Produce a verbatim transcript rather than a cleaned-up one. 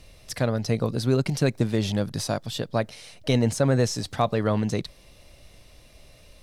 it's kind of untangled, as we look into like the vision of discipleship. Like, again, and some of this is probably Romans eight.